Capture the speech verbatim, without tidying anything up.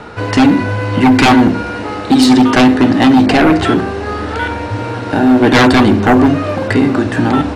thing. You can easily type in any character uh, without any problem. Okay, good to know.